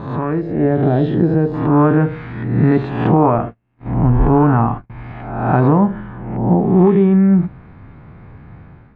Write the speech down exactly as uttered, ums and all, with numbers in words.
Preußia gleichgesetzt wurde mit Tor und Donau. Also Odin